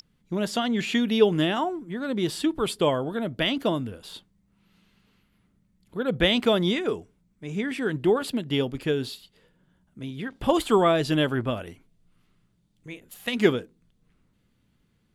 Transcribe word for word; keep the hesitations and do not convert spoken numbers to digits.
You want to sign your shoe deal now? You're going to be a superstar. We're going to bank on this. We're going to bank on you. I mean, here's your endorsement deal because, I mean, you're posterizing everybody. I mean, think of it.